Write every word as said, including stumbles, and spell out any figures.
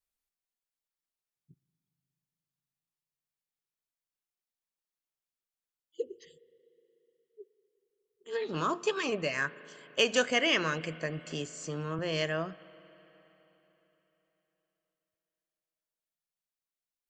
Mm, ottima idea. E giocheremo anche tantissimo, vero?